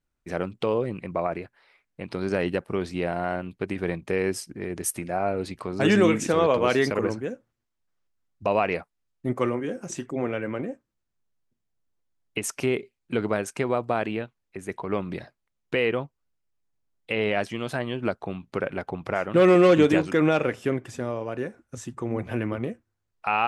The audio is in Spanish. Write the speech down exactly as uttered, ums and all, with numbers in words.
centralizaron todo en, en Bavaria. Entonces ahí ya producían pues diferentes eh, destilados y cosas ¿Hay un lugar así, que y se llama sobre todo Bavaria en cerveza. Colombia? Bavaria. ¿En Colombia? ¿Así como en Alemania? Es que lo que pasa es que Bavaria es de Colombia, pero eh, hace unos años la compra- la No, compraron no, no, yo y ya... digo su- que era una región que se llama Bavaria, así como en Alemania.